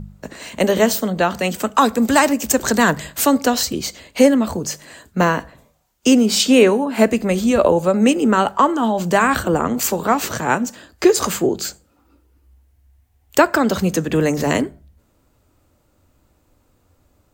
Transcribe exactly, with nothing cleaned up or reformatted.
En de rest van de dag denk je van, oh, ik ben blij dat ik het heb gedaan. Fantastisch. Helemaal goed. Maar initieel heb ik me hierover minimaal anderhalf dagen lang voorafgaand kut gevoeld. Dat kan toch niet de bedoeling zijn?